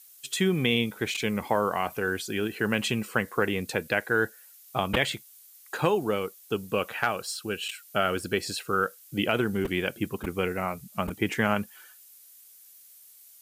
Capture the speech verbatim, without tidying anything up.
two main Christian horror authors that you'll hear mentioned, Frank Peretti and Ted Decker. Um, they actually co-wrote the book House, which uh, was the basis for the other movie that people could have voted on on the Patreon.